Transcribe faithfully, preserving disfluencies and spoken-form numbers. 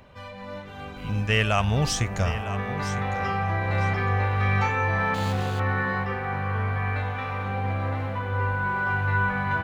De la música. De la música.